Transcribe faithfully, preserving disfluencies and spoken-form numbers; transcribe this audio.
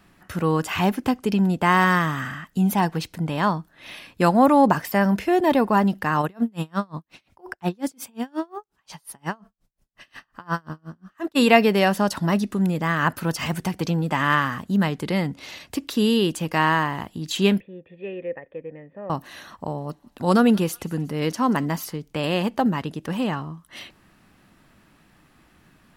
앞으로 잘 부탁드립니다. 인사하고 싶은데요. 영어로 막상 표현하려고 하니까 어렵네요. 꼭 알려주세요. 하셨어요. 아, 함께 일하게 되어서 정말 기쁩니다. 앞으로 잘 부탁드립니다. 이 말들은 특히 제가 이 지엠피 디제이를 맡게 되면서 어, 원어민 게스트분들 처음 만났을 때 했던 말이기도 해요.